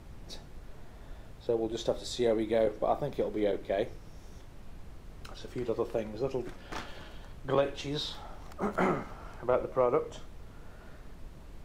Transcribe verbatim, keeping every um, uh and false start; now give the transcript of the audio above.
So we'll just have to see how we go, but I think it'll be okay. There's a few little things, little glitches about the product.